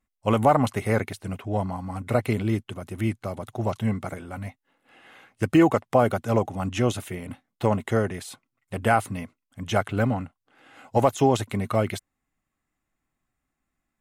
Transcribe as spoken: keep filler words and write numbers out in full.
Olen varmasti herkistynyt huomaamaan Dragiin liittyvät ja viittaavat kuvat ympärilläni, ja piukat paikat elokuvan Josephine, Tony Curtis ja Daphne, Jack Lemmon, ovat suosikkini kaikista